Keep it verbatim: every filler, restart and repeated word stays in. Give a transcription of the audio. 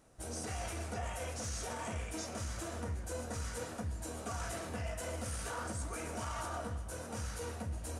exchange.